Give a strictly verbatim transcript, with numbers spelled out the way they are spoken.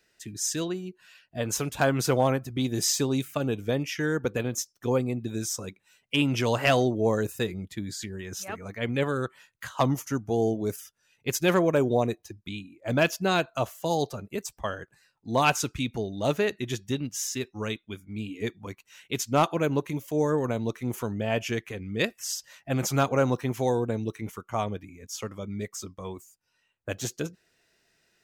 too silly, and sometimes I want it to be this silly fun adventure, but then it's going into this like angel hell war thing too seriously. Yep. Like I'm never comfortable with it's never what I want it to be, and that's not a fault on its part. Lots of people love it. It just didn't sit right with me. It like it's not what I'm looking for when I'm looking for magic and myths, and it's not what I'm looking for when I'm looking for comedy. It's sort of a mix of both that just doesn't